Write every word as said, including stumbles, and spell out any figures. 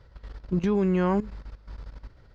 giugno